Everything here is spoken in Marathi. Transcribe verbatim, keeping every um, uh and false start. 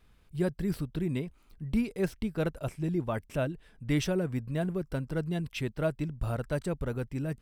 या त्रिसूत्रीने डी.एस.टी. करत असलेली वाटचाल देशाला विज्ञान व तंत्रज्ञान क्षेत्रातील भारताच्या प्रगतीला